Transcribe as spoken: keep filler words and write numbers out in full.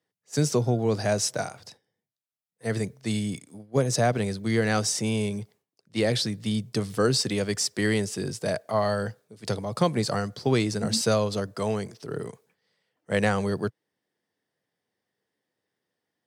since the whole world has stopped, everything, the what is happening is we are now seeing the actually the diversity of experiences that our, if we talk about companies, our employees and mm-hmm. ourselves are going through right now. And we're, we're